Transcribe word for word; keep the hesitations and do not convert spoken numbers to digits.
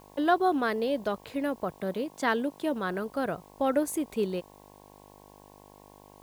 ପଲ୍ଲବମାନେ ଦକ୍ଷିଣ ପଟରେ ଚାଲୁକ୍ୟମାନଙ୍କର ପଡ଼ୋଶୀ ଥିଲେ ।